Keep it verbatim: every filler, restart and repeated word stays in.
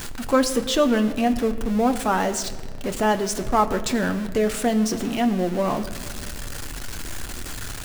Of course, the children anthropomorphized, if that is the proper term, their friends of the animal world.